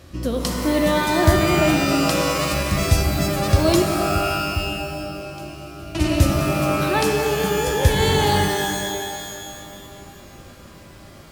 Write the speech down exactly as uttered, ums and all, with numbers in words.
تخطر علي